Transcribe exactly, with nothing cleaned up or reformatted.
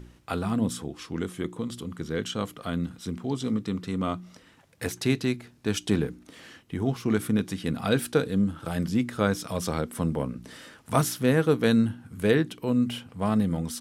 Alanus Hochschule für Kunst und Gesellschaft ein Symposium mit dem Thema Ästhetik der Stille. Die Hochschule findet sich in Alfter im Rhein-Sieg-Kreis außerhalb von Bonn. Was wäre, wenn Welt- und Wahrnehmungs